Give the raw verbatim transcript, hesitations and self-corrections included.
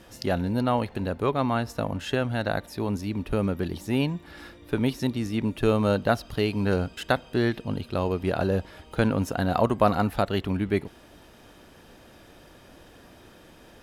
Jan Lindenau, ich bin der Bürgermeister und Schirmherr der Aktion Sieben Türme will ich sehen. Für mich sind die sieben Türme das prägende Stadtbild und ich glaube, wir alle können uns eine Autobahnanfahrt Richtung Lübeck